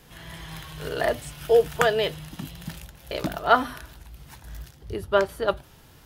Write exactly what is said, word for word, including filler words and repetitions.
Let's open it. ए बाबा, इस बात से अब